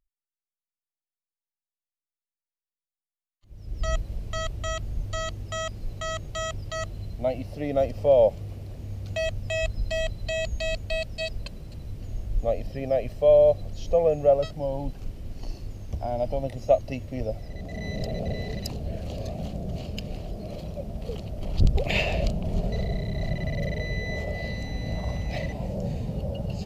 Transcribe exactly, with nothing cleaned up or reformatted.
ninety-three, ninety-four. ninety-three, ninety-four, still in relic mode, and I don't think it's that deep either.